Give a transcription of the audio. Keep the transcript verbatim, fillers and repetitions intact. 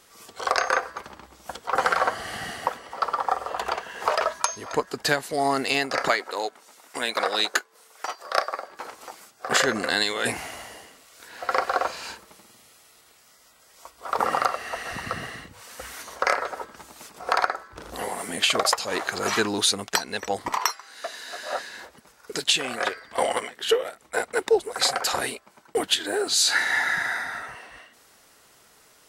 You put the Teflon and the pipe dope. It ain't gonna leak. Shouldn't anyway. I want to make sure it's tight because I did loosen up that nipple to change it. I want to make sure that, that nipple's nice and tight, which it is.